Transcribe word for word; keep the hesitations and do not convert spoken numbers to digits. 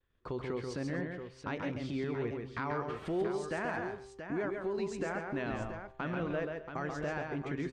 Cultural Center. I am here with our full staff. We are fully staffed now. I'm going to let our staff introduce